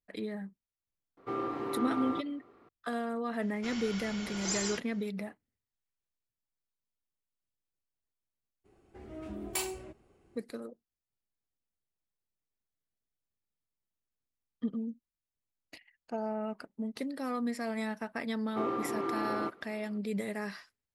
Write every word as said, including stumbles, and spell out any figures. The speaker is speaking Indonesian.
Iya. Cuma mungkin, eee, wahananya beda mungkin ya, jalurnya beda. Betul. Mhm. Eee, ke mungkin kalau misalnya Kakaknya mau wisata kayak yang di daerah